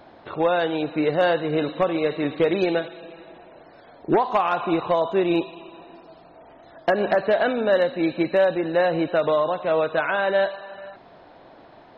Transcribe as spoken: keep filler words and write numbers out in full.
إخواني في هذه القرية الكريمة وقع في خاطري أن أتأمل في كتاب الله تبارك وتعالى